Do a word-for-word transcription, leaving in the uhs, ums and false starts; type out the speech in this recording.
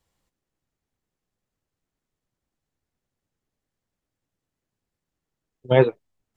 ماذا؟